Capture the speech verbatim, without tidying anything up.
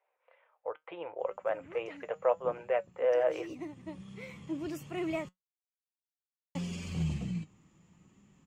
or teamwork when faced with a problem that uh, is... Буду справляться.